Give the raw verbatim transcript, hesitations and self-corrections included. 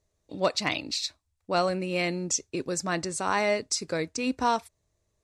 what changed? Well, in the end, it was my desire to go deeper,